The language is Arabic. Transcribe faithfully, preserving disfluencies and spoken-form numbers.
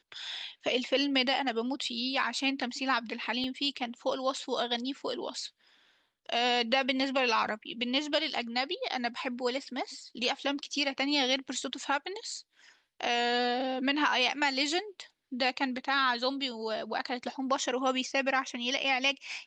فالفيلم ده انا بموت فيه عشان تمثيل عبد الحليم فيه كان فوق الوصف واغانيه فوق الوصف. آه، ده بالنسبة للعربي. بالنسبة للأجنبي أنا بحب ويل سميث، ليه أفلام كتيرة تانية غير Pursuit of Happiness. آه، منها أياما ليجند، ده كان بتاع زومبي و- وأكلت لحوم بشر وهو بيثابر عشان يلاقي علاج.